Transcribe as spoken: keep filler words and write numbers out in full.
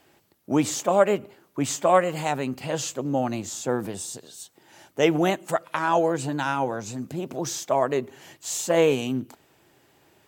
We started, we started having testimony services. They went for hours and hours, and people started saying,